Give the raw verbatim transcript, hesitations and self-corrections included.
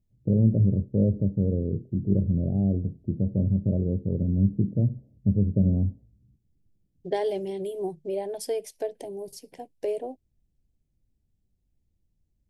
preguntas y respuestas sobre cultura general, quizás podemos hacer algo sobre música, no sé si te animas. Dale, me animo. Mira, no soy experta en música, pero